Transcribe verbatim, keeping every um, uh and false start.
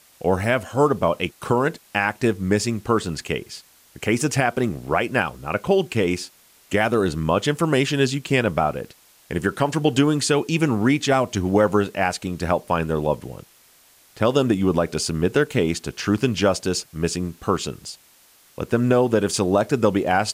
or have heard about a current active missing persons case, a case that's happening right now, not a cold case, gather as much information as you can about it. And if you're comfortable doing so, even reach out to whoever is asking to help find their loved one. Tell them that you would like to submit their case to Truth and Justice Missing Persons. Let them know that if selected, they'll be asked